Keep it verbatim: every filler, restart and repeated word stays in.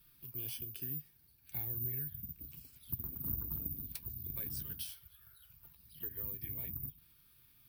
ignition key, power meter, light switch for your L E D light,